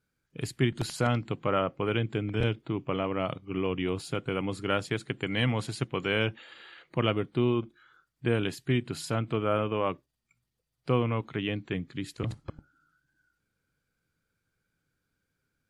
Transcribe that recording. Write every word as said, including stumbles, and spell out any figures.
Espíritu Santo, para poder entender tu palabra gloriosa. Te damos gracias que tenemos ese poder por la virtud del Espíritu Santo dado a todo nuevo creyente en Cristo.